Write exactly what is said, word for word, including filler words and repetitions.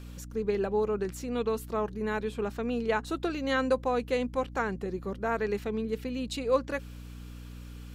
Scrive il lavoro del Sinodo straordinario sulla famiglia, sottolineando poi che è importante ricordare le famiglie felici, oltre